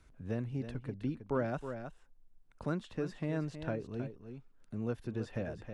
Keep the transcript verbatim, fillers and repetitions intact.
Then he then took he a deep, took a breath, deep breath, clenched his hands, his hands tightly, tightly, and lifted his head.